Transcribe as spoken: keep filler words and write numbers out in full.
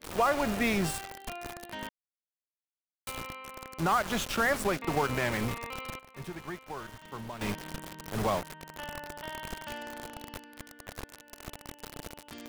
Why would these not just translate the word mammon into the Greek word for money and wealth?